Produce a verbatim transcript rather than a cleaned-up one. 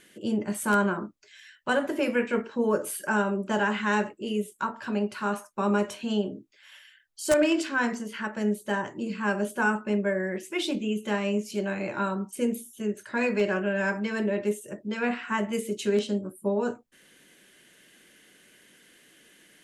in Asana. One of the favorite reports um, that I have is upcoming tasks by my team. So many times this happens that you have a staff member, especially these days, you know, um, since since COVID, I don't know, I've never noticed, I've never had this situation before.